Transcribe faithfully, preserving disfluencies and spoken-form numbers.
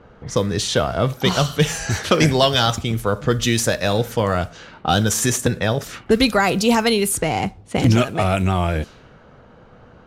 on this show. I've been, I've been, I've been long asking for a producer elf or a, an assistant elf. That'd be great. Do you have any to spare, Santa? No, uh, no.